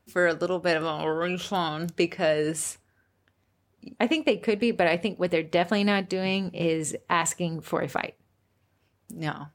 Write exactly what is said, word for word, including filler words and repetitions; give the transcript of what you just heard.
for a little bit of a refund because I think they could be, but I think what they're definitely not doing is asking for a fight. No,